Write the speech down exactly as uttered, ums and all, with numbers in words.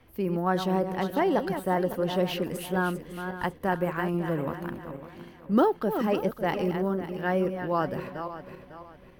في مواجهة الفيلق الثالث وجيش الإسلام التابعين للوطن. موقف هيئة ثائرون غير واضح.